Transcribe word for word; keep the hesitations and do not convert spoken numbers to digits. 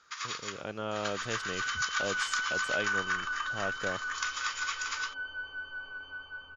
einer Technik als, als eigenen Charakter.